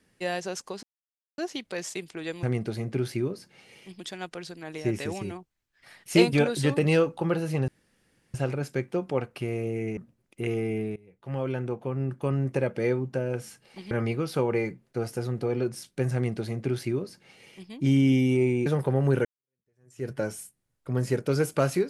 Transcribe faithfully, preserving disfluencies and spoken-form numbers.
de esas cosas y pues influyen mu- Pensamientos intrusivos. mucho en la personalidad Sí, de sí, sí. uno. E Sí, yo, yo he incluso, tenido conversaciones al respecto porque eh, como hablando con, con terapeutas, ujú, con amigos sobre todo este asunto de los pensamientos intrusivos ujú, y son como muy recurrentes en ciertas, como en ciertos espacios.